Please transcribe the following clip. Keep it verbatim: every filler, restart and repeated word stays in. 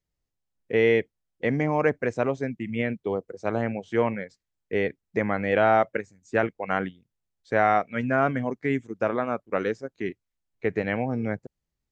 Eh, es mejor expresar los sentimientos, expresar las emociones eh, de manera presencial con alguien. O sea, no hay nada mejor que disfrutar la naturaleza que, que tenemos en nuestra